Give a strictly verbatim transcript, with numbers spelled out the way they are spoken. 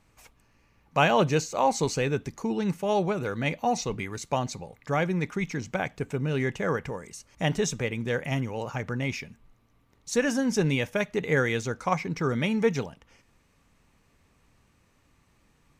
Biologists also say that the cooling fall weather may also be responsible, driving the creatures back to familiar territories, anticipating their annual hibernation. Citizens in the affected areas are cautioned to remain vigilant